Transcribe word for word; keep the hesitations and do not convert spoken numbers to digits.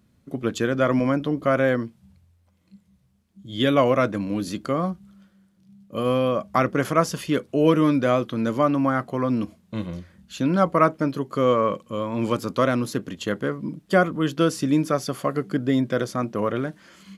Cu plăcere, dar în momentul în care e la ora de muzică, uh, ar prefera să fie oriunde altundeva, numai acolo nu. Uh-huh. Și nu neapărat pentru că uh, învățătoarea nu se pricepe, chiar își dă silința să facă cât de interesante orele,